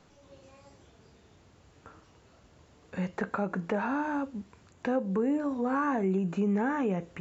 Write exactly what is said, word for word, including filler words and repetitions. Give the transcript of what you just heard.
это когда то была ледяная